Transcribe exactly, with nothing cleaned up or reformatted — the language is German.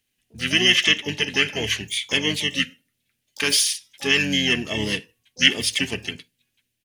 Die Villa steht unter Denkmalschutz, ebenso die Kastanien-Allee, die als Zufahrt dient.